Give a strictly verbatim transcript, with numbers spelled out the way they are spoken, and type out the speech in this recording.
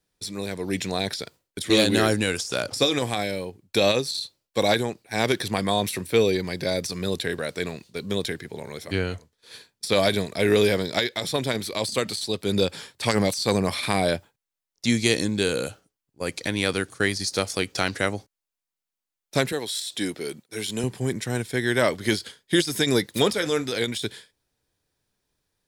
doesn't really have a regional accent. It's really yeah, weird. No, I've noticed that. Southern Ohio does, but I don't have it because my mom's from Philly and my dad's a military brat. They don't, the military people don't really fuck yeah. with them. So I don't, I really haven't, I, I sometimes I'll start to slip into talking about Southern Ohio. Do you get into like any other crazy stuff like time travel? Time travel's stupid. There's no point in trying to figure it out because here's the thing, like once I learned that I understood,